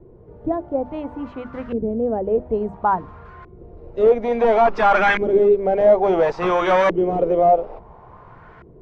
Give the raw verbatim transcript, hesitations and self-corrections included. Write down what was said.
क्या कहते इसी क्षेत्र के रहने वाले तेजपाल? एक दिन देखा चार गाय मर गई, मैंने कहा कोई वैसे ही हो गया होगा बीमार दीवार।